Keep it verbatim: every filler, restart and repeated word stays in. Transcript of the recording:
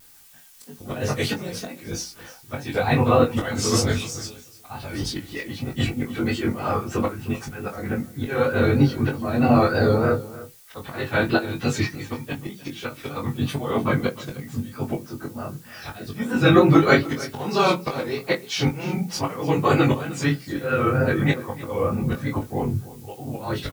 Das ist echt nicht weg ist. Weil die der ein oder andere, die ist nicht. Also ich, ich, ich, ich mute mich immer, sobald ich nichts mehr sage, damit ihr äh, nicht unter meiner äh, Verpeiltheit leidet, dass ich es nicht mehr nicht geschafft habe, mich vorher auf mein Websettings im Mikrofon zu kümmern. Also diese Sendung wird euch gesponsert bei Action zwei Euro neunundneunzig äh, in den Kopfhörern mit Mikrofon. Oh, ich